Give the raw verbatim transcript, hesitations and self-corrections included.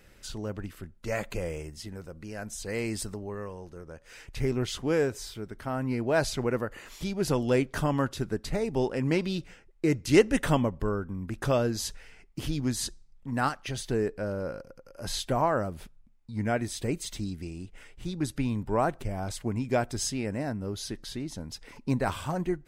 celebrity for decades, you know, the Beyoncés of the world or the Taylor Swifts or the Kanye Wests or whatever. He was a latecomer to the table, and maybe it did become a burden because he was not just a, a, a star of United States T V. He was being broadcast when he got to C N N those six seasons into one hundred